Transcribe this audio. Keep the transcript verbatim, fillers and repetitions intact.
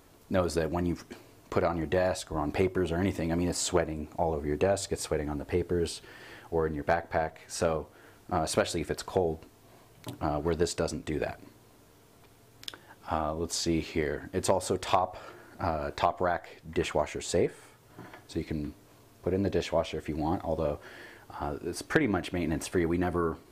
knows that when you put it on your desk or on papers or anything, I mean, it's sweating all over your desk, it's sweating on the papers or in your backpack. So uh, especially if it's cold, uh, where this doesn't do that. Uh, let's see here. It's also top, uh, top rack dishwasher safe. So you can put in the dishwasher if you want, although uh, it's pretty much maintenance free. We never